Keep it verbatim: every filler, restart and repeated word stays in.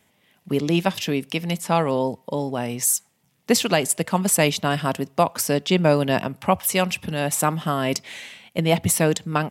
We leave after we've given it our all, always. This relates to the conversation I had with boxer, gym owner and property entrepreneur Sam Hyde in the episode Manx